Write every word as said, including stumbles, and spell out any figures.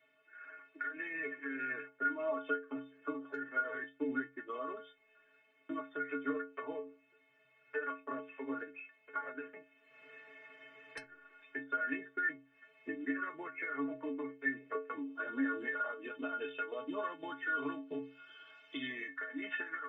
калі прымалася Конституцыя Рэспублікі Беларусь девяносто четвёртого года, распрацоўвалі спецыялісты і две рабочие группы были, потом они объединялись в одну рабочую группу, и комиссия